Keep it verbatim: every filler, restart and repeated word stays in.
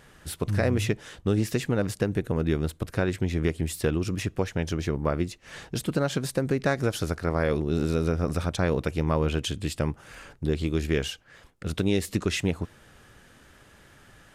Spotkajmy mm. się, no jesteśmy na występie komediowym, spotkaliśmy się w jakimś celu, żeby się pośmiać, żeby się pobawić. Zresztą te nasze występy i tak zawsze zakrawają, zahaczają o takie małe rzeczy gdzieś tam do jakiegoś, wiesz, że to nie jest tylko śmiechu.